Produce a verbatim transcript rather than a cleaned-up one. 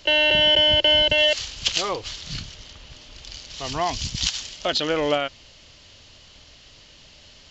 Oh, I'm wrong. Oh, it's a little... Uh